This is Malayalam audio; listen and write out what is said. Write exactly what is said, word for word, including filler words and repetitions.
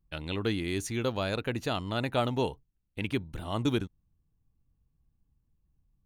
ഞങ്ങളുടെ എ.സി.യുടെ വയർ കടിച്ച അണ്ണാനെ കാണുമ്പോ എനിക്ക് ഭ്രാന്ത് വരുന്നു.